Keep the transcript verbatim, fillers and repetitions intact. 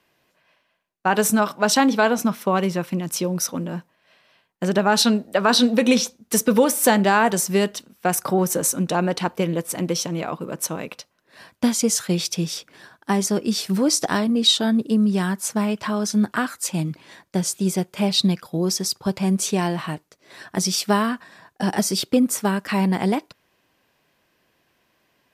war das noch, wahrscheinlich war das noch vor dieser Finanzierungsrunde. Also da war schon, da war schon wirklich das Bewusstsein da, das wird was Großes. Und damit habt ihr ihn letztendlich dann ja auch überzeugt. Das ist richtig. Also ich wusste eigentlich schon im Jahr zweitausendachtzehn, dass dieser Technik großes Potenzial hat. Also ich war, also ich bin zwar keine Elektro